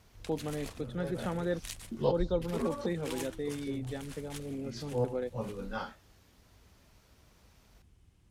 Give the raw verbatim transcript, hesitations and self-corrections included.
মানে কিছু না কিছু আমাদের পরিকল্পনা করতেই হবে যাতে এই জ্যাম থেকে আমাদের নিরসন হতে পারে।